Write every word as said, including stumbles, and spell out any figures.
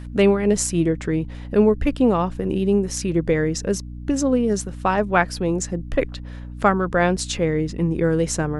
They were in a cedar tree and were picking off and eating the cedar berries as busily as the five waxwings had picked Farmer Brown's cherries in the early summer.